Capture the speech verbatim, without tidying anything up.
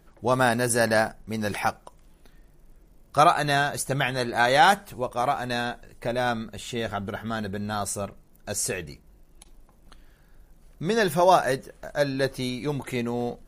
وما نزل من الحق. قرأنا استمعنا الآيات وقرأنا كلام الشيخ عبد الرحمن بن ناصر السعدي. من الفوائد التي يمكن